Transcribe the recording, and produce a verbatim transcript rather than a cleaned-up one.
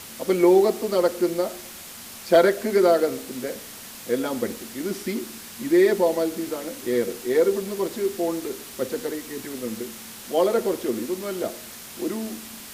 അപ്പോൾ ലോകത്ത് നടക്കുന്ന ചരക്ക് ഗതാഗതത്തിൻ്റെ എല്ലാം പഠിച്ചു. ഇത് സി, ഇതേ ഫോർമാലിറ്റീസാണ് എയർ. എയർ ഇവിടുന്ന് കുറച്ച് പോണ്ട് പച്ചക്കറി കയറ്റി വിടുന്നുണ്ട്, വളരെ കുറച്ചേ ഉള്ളൂ. ഇതൊന്നുമല്ല, ഒരു